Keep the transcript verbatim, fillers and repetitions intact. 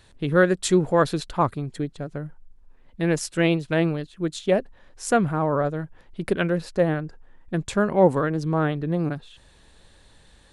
He heard the two horses talking to each other in a strange language, which yet, somehow or other, he could understand, and turn over in his mind in English.